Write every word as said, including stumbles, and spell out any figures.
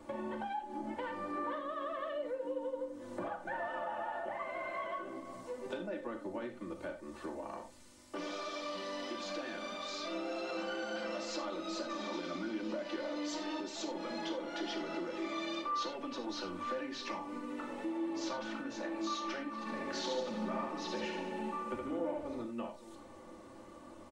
Then they broke away from the pattern for a while. It stands, a silent sentinel in a million backyards, with solvent toilet tissue at the ready. Solvent's also very strong. Softness and strength make solvent rather special. But more often than not,